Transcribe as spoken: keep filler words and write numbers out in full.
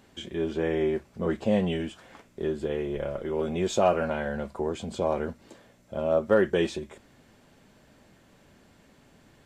is a, or you can use, is a, uh, you'll need a soldering iron, of course, and solder. Uh, very basic.